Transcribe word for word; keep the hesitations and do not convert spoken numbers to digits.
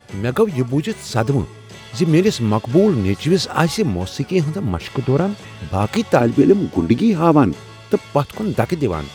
مےٚ گوٚو یہ بوٗزتھ صدمہ ز میٲنس مقبول نیٚچوس آسہ موسیقی ہنٛز مشقہ دوران باقٕے طٲلبہ علم غنڈگی ہاوان تہٕ پتھ کُن دکہٕ دِوان۔